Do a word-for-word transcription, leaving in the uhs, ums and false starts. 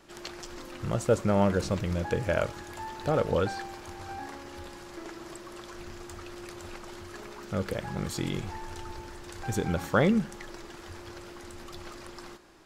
Unless that's no longer something that they have. Thought it was. Okay, let me see. Is it in the frame?